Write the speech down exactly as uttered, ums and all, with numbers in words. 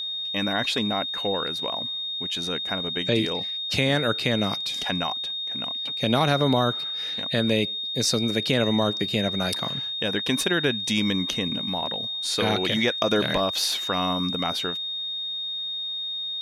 and they're actually not core as well, which is a kind of a big they deal. Can or cannot? Cannot. Cannot. Cannot have a mark, yeah. and they so if they can't have a mark, they can't have an icon. Yeah, they're considered a demonkin model. So okay. you get other All buffs right. from the Master of